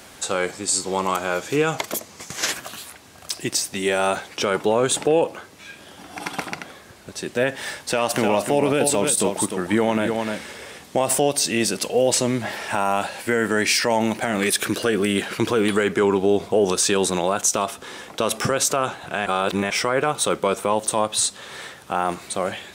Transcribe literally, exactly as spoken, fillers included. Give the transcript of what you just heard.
So this is the one I have here. It's the uh, Joe Blow Sport. That's it there. So ask me so what I thought of it, so I'll just do a quick review on it. My thoughts is it's awesome, uh, very very strong. Apparently it's completely completely rebuildable, all the seals and all that stuff. It does Presta and uh, Schrader, so both valve types. Um, sorry,